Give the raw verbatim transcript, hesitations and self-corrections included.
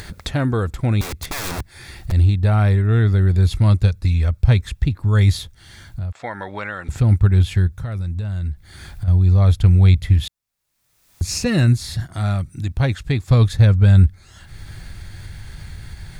September of twenty eighteen, and he died earlier this month at the uh, Pikes Peak race. Uh, former winner and film producer Carlin Dunn. Uh, we lost him way too soon. Since uh, the Pikes Peak folks have been